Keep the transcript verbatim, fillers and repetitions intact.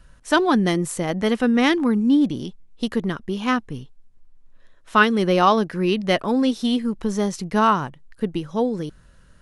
Someone then said that if a man were needy, he could not be happy. Finally, they all agreed that only he who possessed God could be holy.